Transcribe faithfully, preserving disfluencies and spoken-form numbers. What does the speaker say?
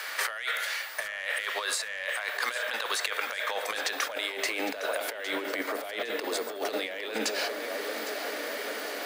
ferry. Uh, it was uh, a commitment that was given by government in twenty eighteen that a ferry would be provided. There was a vote on the island.